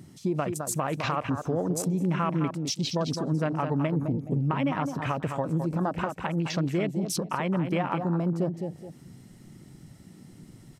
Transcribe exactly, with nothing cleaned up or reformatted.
jeweils zwei Karten vor uns liegen haben mit Stichworten zu unseren Argumenten. Und meine erste Karte, Frau Inselkammer, passt eigentlich schon sehr gut zu einem der Argumente,